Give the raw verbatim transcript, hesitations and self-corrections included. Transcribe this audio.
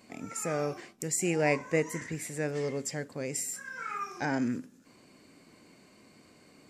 So you'll see like bits and pieces of a little turquoise um,